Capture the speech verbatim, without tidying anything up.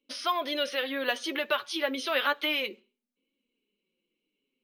Sang, Dino sérieux, la cible est partie, la mission est ratée.